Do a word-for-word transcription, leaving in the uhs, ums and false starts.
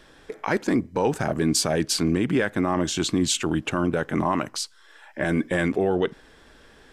I think both have insights, and maybe economics just needs to return to economics, and and or what